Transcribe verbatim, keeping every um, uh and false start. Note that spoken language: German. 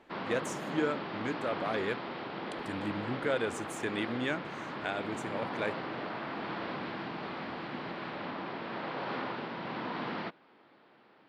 jetzt hier mit dabei. Den lieben Luca, der sitzt hier neben mir. Er will sich auch gleich